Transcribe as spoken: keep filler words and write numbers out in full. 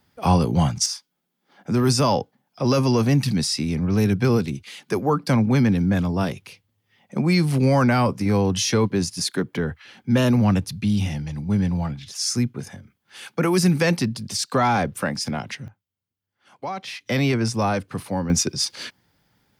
all at once. The result, a level of intimacy and relatability that worked on women and men alike. And we've worn out the old showbiz descriptor, men wanted to be him and women wanted to sleep with him. But it was invented to describe Frank Sinatra. Watch any of his live performances.